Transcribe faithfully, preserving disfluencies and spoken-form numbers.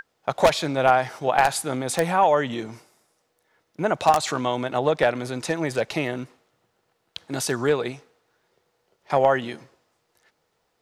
a question that I will ask them is, hey, how are you? And then I pause for a moment and I look at them as intently as I can. And I say, really? How are you?